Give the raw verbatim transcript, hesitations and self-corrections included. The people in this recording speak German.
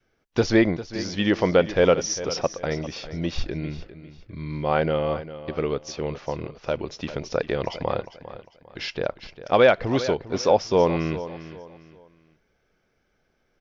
Deswegen, dieses Video von Ben Taylor, das, das hat eigentlich mich in meiner Evaluation von Thibaults Defense da eher nochmal bestärkt. Aber ja, Caruso ist auch so ein